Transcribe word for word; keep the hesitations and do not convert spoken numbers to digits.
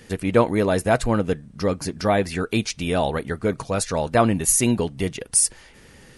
If you don't realize, that's one of the drugs that drives your H D L, right, your good cholesterol, down into single digits.